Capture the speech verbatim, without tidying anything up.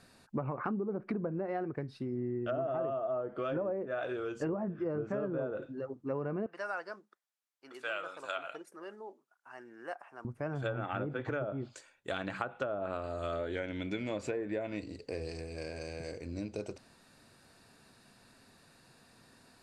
ما هو الحمد لله تفكير بناء يعني، ما كانش اه منحرف. اه اه اللي هو كويس ايه، يعني، بس الواحد يعني بس فعلا هو لو فعلا لو لو رمينا البتاع ده على جنب، الادمان ده فعلا لو كنا فعلا خلصنا منه هن... لا احنا فعلا فعلا هن... على هنبقى فكرة. مبسوطين. يعني حتى يعني من ضمن وسائل يعني آه ان انت